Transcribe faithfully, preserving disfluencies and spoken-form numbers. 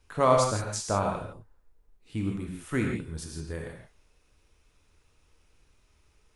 Cross that stile, he would be free of Missus Adair.